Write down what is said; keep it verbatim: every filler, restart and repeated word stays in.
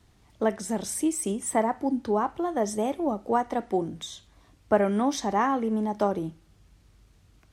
L'exercici serà puntuable de zero a quatre punts, però no serà eliminatori.